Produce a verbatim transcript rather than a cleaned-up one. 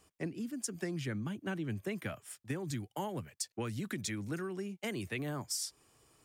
and even some things you might not even think of. They'll do all of it, while you can do literally anything else.